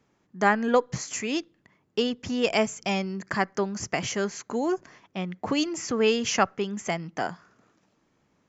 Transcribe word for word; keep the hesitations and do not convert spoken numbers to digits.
Dunlop Street A P S N Katong Special School and Queensway Shopping Centre